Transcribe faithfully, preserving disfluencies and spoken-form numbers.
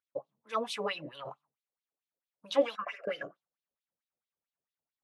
我要去喂鱼了。你这句话太对了。